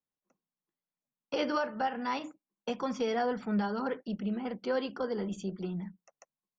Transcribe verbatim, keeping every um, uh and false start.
Edward Bernays es considerado el fundador y primer teórico de la disciplina.